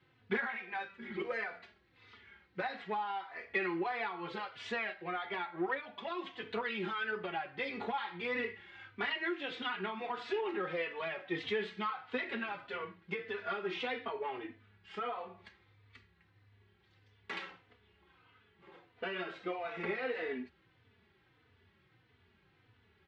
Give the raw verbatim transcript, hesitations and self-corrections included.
There ain't nothing left. That's why, in a way, I was upset when I got real close to three hundred, but I didn't quite get it. Man, there's just not no more cylinder head left. It's just not thick enough to get the other shape I wanted. So, let us go ahead and